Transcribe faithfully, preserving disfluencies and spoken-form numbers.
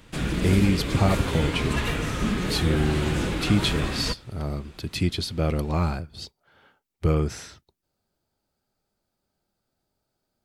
eighties pop culture to teach us, um, to teach us about our lives, both